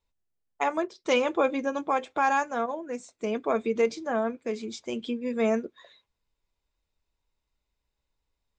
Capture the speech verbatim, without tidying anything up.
É muito tempo, a vida não pode parar, não. Nesse tempo, a vida é dinâmica, a gente tem que ir vivendo.